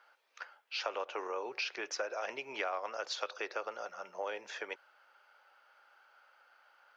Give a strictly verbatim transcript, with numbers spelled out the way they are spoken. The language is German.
Charlotte Roach gilt seit einigen Jahren als Vertreterin einer neuen Feministischen